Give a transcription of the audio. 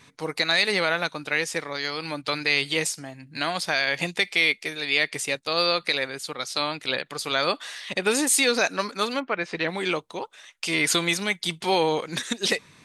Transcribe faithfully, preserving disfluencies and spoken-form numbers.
porque nadie le llevara la contraria, se rodeó de un montón de yes men, ¿no? O sea, gente que, que le diga que sí a todo, que le dé su razón, que le dé por su lado. Entonces sí, o sea, no, no me parecería muy loco que su mismo equipo